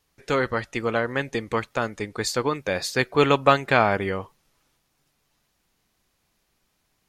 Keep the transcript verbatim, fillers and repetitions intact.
Un settore particolarmente importante in questo contesto è quello bancario.